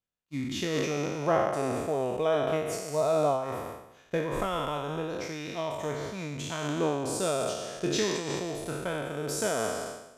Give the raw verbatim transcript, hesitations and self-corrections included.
Few children wrapped in foil blankets were alive. They were found by the military after a huge and long search, the children forced to fend for themselves.